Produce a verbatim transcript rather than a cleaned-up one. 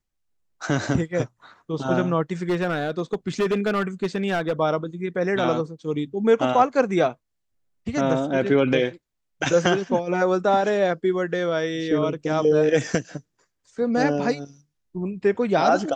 ठीक है। तो उसको जब हाँ। नोटिफिकेशन आया तो उसको पिछले दिन का नोटिफिकेशन ही आ गया, बारह बजे के पहले डाला था हाँ। उसने स्टोरी, तो मेरे को हाँ। कॉल कर दिया। ठीक है, दस हाँ बजे हैप्पी बर्थडे। दस दस बजे कॉल आया, बोलता अरे हैप्पी बर्थडे भाई, हैप्पी और क्या प्लान। बर्थडे। फिर मैं भाई, तुम तेरे को याद आज है